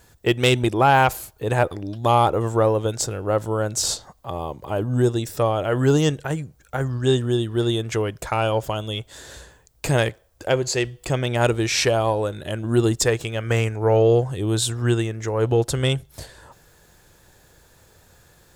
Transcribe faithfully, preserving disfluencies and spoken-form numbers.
It made me laugh. It had a lot of relevance and irreverence. Um, I really thought, I really, I, I really, really, really enjoyed Kyle finally kind of, I would say, coming out of his shell and, and really taking a main role. It was really enjoyable to me.